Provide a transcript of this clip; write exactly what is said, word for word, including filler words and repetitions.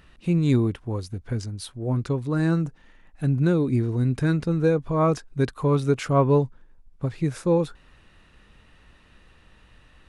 He knew it was the peasants' want of land, and no evil intent on their part, that caused the trouble, but he thought,